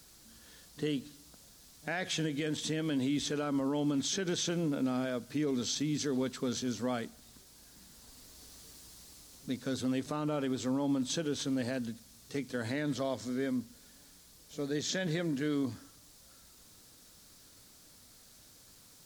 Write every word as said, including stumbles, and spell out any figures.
take action against him, and he said, I'm a Roman citizen, and I appeal to Caesar, which was his right. Because when they found out he was a Roman citizen, they had to take their hands off of him. So they sent him to